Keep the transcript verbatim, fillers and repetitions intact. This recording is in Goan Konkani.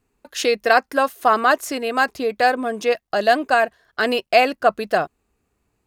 क्षेत्रांतलो फामाद सिनेमा थिएटर म्हणजे अलंकार आनी एल कपिता.